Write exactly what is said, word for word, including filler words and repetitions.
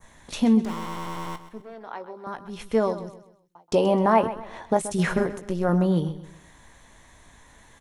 him, for then I will not be filled with day and night, lest he hurt thee or me.